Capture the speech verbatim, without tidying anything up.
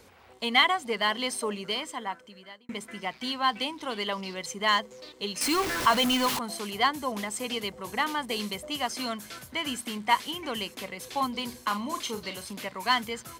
En aras de darle solidez a la actividad investigativa dentro de la universidad, el C I U ha venido consolidando una serie de programas de investigación de distinta índole que responden a muchos de los interrogantes